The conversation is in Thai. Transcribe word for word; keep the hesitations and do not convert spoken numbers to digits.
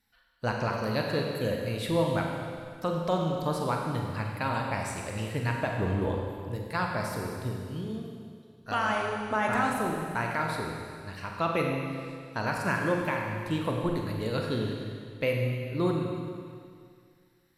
หลักๆเลยก็คือเกิดในช่วงแบบต้นต้นทศวรรษหนึ่งพันเก้าร้อยแปดสิบอันนี้คือนับแบบหลวมๆหนึ่งพันเก้าร้อยแปดสิบถึงปลายปลายเก้าสิบปลายเก้าสิบนะครับก็เป็นลักษณะร่วมกันที่คนพูดถึงกันเยอะก็คือเป็นรุ่น